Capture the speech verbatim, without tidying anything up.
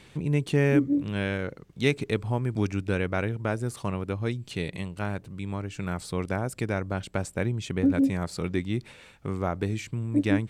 اینه که یک ابهامی وجود داره برای بعضی از خانواده هایی که انقدر بیمارشون افسرده است که در بخش بستری میشه به علت این افسردگی و بهش میگن